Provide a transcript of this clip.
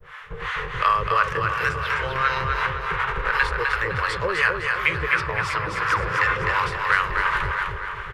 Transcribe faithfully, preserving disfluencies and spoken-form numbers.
Uh, but then this one, I missed what the name was. Oh yeah, music is awesome.